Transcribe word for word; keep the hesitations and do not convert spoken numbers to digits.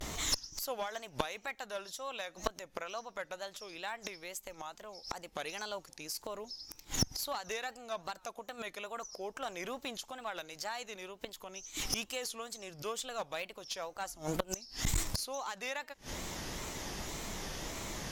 So వాళ్ళని భయపెట్టదలుచో లేకపోతే ప్రలోభ పెట్టదలుచో ఇలాంటివి వేస్తే మాత్రం అది పరిగణలోకి తీసుకోరు. సో అదే రకంగా భర్త కుటుంబీకులు కూడా కోర్టులో నిరూపించుకొని వాళ్ళ నిజాయితీ నిరూపించుకొని ఈ కేసులోంచి నిర్దోషులుగా బయటకు వచ్చే అవకాశం ఉంటుంది. సో అదే రకంగా